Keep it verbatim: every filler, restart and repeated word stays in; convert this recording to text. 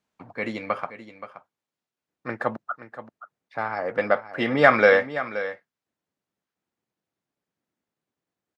เคยได้ยินเปล่าครับเคยได้ยินเปล่าครับมันขบวนมันขบวนใช่เป็นแบบพรีเมียมเลยพรีเมียมเลย